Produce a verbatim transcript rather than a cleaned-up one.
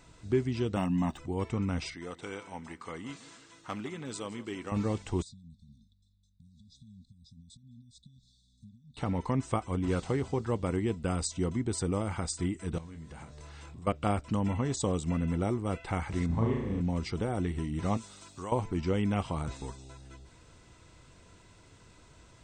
به ویژه در مطبوعات و نشریات آمریکایی حمله نظامی به ایران را توصیف کماکان فعالیت‌های خود را برای دستیابی به سلاح هسته‌ای ادامه می‌دهد و قطعنامه‌های سازمان ملل و تحریم‌های اعمال شده علیه ایران راه به جایی نخواهد برد.